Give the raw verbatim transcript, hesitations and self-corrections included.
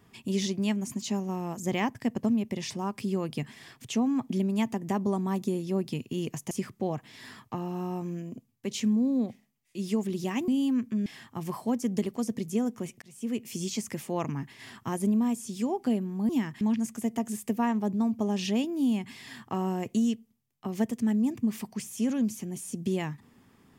ежедневно сначала зарядкой, потом я перешла к йоге. В чем для меня тогда была магия йоги и до сих пор? Почему ее влияние выходит далеко за пределы красивой физической формы? Занимаясь йогой, мы, можно сказать так, застываем в одном положении, и в этот момент мы фокусируемся на себе.